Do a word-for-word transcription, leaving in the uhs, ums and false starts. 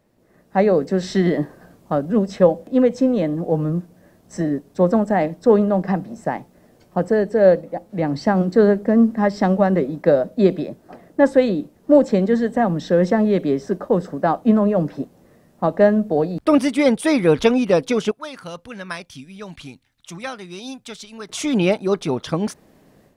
还有就是呃入秋，因为今年我们只着重在做运动看比赛，好，这这两两项就是跟它相关的一个业别。那所以目前就是在我们十二项业别是扣除到运动用品，好跟博弈。动资券最惹争议的就是为何不能买体育用品，主要的原因就是因为去年有九成。